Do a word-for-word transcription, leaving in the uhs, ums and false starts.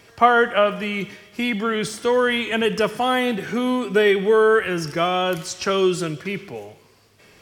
part of the Hebrew story, and it defined who they were as God's chosen people.